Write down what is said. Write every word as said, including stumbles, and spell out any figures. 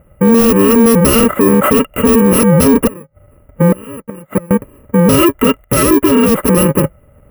میرے mobile phone سے کھیلنا بند کرو. میں اپنا فون بیک اپ ٹائم کے لیے استعمال کروں.